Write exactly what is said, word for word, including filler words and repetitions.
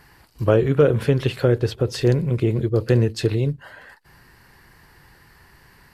Bei Überempfindlichkeit des Patienten gegenüber Penicillin